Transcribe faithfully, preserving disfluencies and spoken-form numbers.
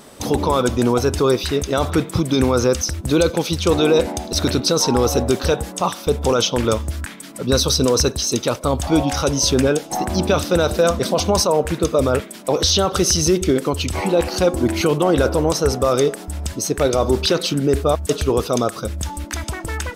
Croquant avec des noisettes torréfiées et un peu de poudre de noisettes, de la confiture de lait. Et ce que tu obtiens, c'est une recette de crêpes parfaite pour la Chandeleur. Bien sûr, c'est une recette qui s'écarte un peu du traditionnel. C'est hyper fun à faire et franchement, ça rend plutôt pas mal. Alors, je tiens à préciser que quand tu cuis la crêpe, le cure-dent, il a tendance à se barrer. Mais c'est pas grave, au pire, tu le mets pas et tu le refermes après.